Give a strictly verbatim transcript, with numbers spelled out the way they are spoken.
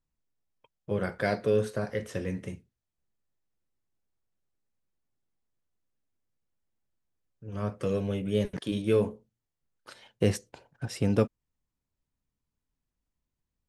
Por acá todo está excelente. No, todo muy bien. Aquí yo es, haciendo